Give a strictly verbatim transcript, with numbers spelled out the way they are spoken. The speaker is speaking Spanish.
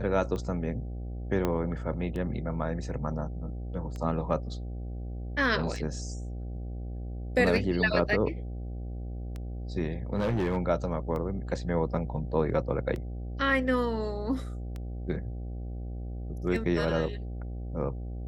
gatos también, pero en mi familia, mi mamá y mis hermanas no les gustaban los gatos. Ah, bueno. Entonces, una vez Perdiste llevé un la gato, batalla. sí, una vez llevé un gato, me acuerdo, y casi me botan con todo y gato a la calle. Ay, no. Sí, lo Qué tuve que llevar a, mal. adop-